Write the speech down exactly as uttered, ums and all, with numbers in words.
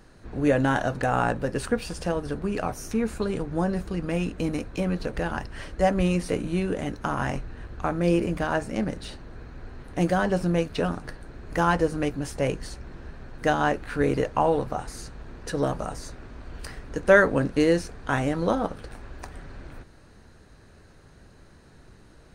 we are not of God, but the scriptures tell us that we are fearfully and wonderfully made in the image of God. That means that you and I are made in God's image. And God doesn't make junk. God doesn't make mistakes. God created all of us to love us. The third one is, I am loved.